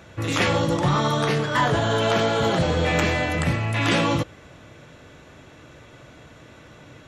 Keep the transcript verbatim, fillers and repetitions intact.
You're the one I love.